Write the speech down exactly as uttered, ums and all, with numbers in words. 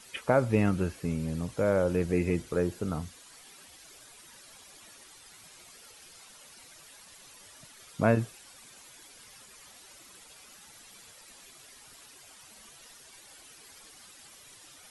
ficar vendo, assim. Eu nunca levei jeito pra isso, não. Mas,